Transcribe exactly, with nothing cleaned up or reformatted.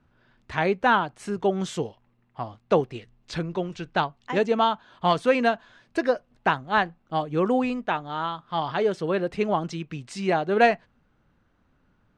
台大资工所，哦，逗点成功之道，了解吗？哦，所以呢，这个档案哦，有录音档啊，哦，还有所谓的天王级笔记啊，对不对？